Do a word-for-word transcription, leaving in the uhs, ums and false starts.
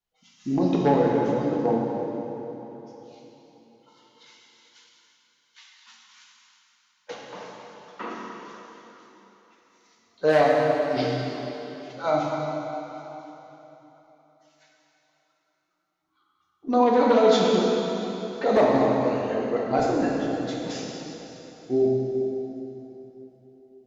Muito bom, Elias, muito bom. É, é. Não, é verdade. Cada um, é, é, mais ou menos, né? Tipo assim, o,